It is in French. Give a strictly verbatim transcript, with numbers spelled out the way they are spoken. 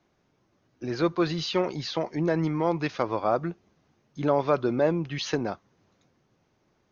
Les oppositions y sont unanimement défavorables, il en va de même du Sénat.